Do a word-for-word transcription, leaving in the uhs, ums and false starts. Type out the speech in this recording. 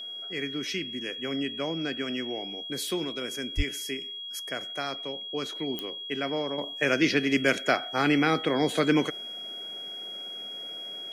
irriducibile di ogni donna e di ogni uomo. Nessuno deve sentirsi scartato o escluso. Il lavoro è radice di libertà, ha animato la nostra democrazia.